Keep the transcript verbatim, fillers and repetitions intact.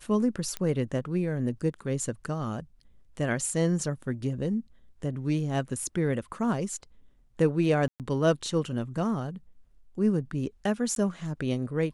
fully persuaded that we are in the good grace of God, that our sins are forgiven, that we have the Spirit of Christ, that we are the beloved children of God, we would be ever so happy and grateful